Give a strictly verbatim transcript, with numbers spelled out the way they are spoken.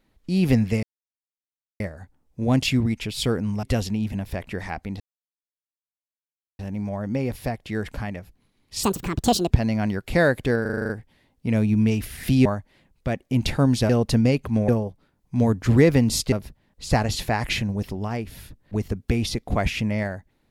even there, once you reach a certain level, it doesn't even affect your happiness anymore. It may affect your kind of sense of competition depending on your character. You know, you may feel more, but in terms of still to make more, more driven still of satisfaction with life, with the basic questionnaire,